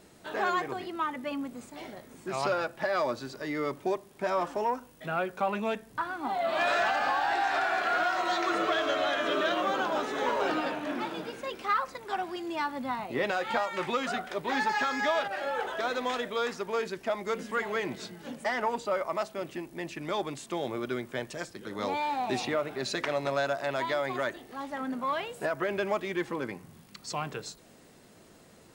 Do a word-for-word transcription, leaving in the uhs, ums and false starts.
Well, I thought you might have been with the Sailors. This uh, Powers, is, are you a Port Power follower? No, Collingwood. Oh. Yeah. Well, that was Brendan, ladies and gentlemen. It was Hey, did you see Carlton got a win the other day? Yeah, no, Carlton, the Blues, have, the Blues have come good. Go the mighty Blues, the Blues have come good, three wins. And also, I must mention, mention Melbourne Storm, who are doing fantastically well yeah. this year. I think they're second on the ladder and are Fantastic. going great. Lazo and the boys. Now, Brendan, what do you do for a living? Scientist.